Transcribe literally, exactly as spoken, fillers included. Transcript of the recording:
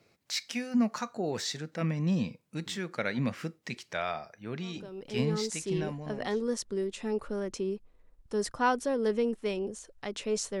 地球の過去を知るために宇宙から今降ってきたより原始的なもの。Of endless blue tranquility. Those clouds are living things. I trace their